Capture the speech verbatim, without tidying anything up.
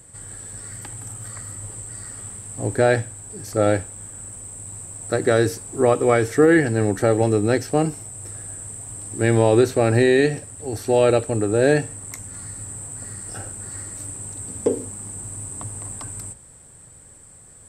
Okay, so that goes right the way through, and then we'll travel on to the next one. Meanwhile, this one here will slide up onto there.